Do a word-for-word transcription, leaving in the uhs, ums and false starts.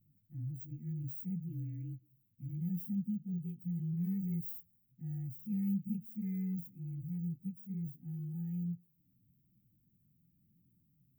uh, hopefully early February. And I know some people get kind of nervous uh, sharing pictures and having pictures online.